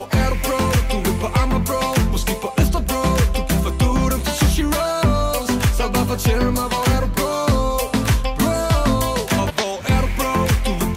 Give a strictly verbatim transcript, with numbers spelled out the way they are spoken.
Er bro, du rapper af mig bro. Måske på Øster bro, du kan få du dem til sushi rolls. Så bare fortæl mig, hvor er du bro? Bro, og hvor er du bro? Du